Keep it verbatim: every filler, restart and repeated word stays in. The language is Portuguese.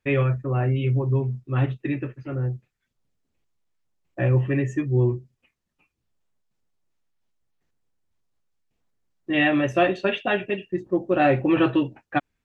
layoff lá e rodou mais de trinta funcionários. Aí eu fui nesse bolo. É, mas só, só estágio que é difícil procurar. E como eu já tô